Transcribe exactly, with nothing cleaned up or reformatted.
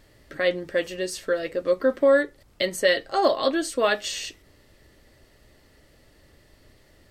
Pride and Prejudice for, like, a book report, and said, oh, I'll just watch